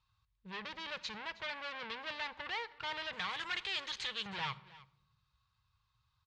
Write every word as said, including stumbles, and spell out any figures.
விடுதியில சின்ன குழந்தைங்க நீங்க எல்லாம் கூட காலையில நாலு மணிக்கே எந்திரிச்சிருவீங்களா?